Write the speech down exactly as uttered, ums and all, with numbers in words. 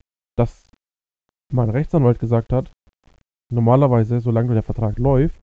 dass mein Rechtsanwalt gesagt hat, normalerweise, solange der Vertrag läuft,